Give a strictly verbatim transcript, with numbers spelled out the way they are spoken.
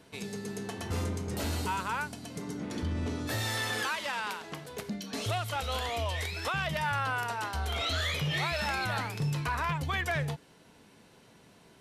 Ajá. Vaya. Gózalo. Vaya. Vaya. Ajá, Wilber.